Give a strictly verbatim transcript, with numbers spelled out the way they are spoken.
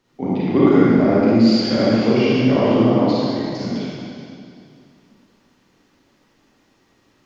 und die Brücke allerdings für eine vollständige Autobahn ausgelegt sind.